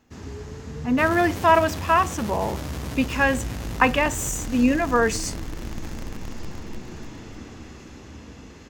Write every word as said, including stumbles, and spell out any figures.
I never really thought it was possible because I guess the universe